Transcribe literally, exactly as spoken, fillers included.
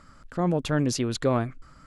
Cromwell turned as he was going.